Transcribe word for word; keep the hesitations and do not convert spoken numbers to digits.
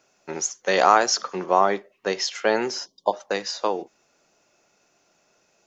Hence their eyes conveyed the strength of their soul.